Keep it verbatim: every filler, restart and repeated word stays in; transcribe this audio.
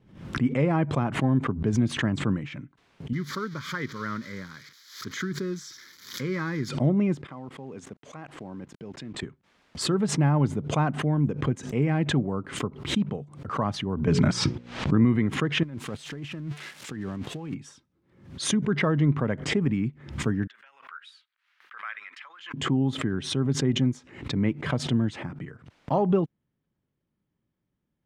the A I platform for business transformation. You've heard the hype around A I. The truth is, A I is only as powerful as the platform it's built into. ServiceNow is the platform that puts A I to work for people across your business, removing friction and frustration for your employees, supercharging productivity for your developers, providing intelligent tools for your service agents to make customers happier, all built